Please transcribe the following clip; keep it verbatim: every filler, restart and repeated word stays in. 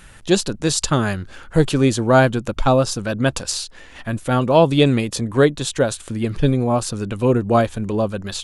Just at this time, Hercules arrived at the palace of Admetus, and found all the inmates in great distress for the impending loss of the devoted wife and beloved mistress.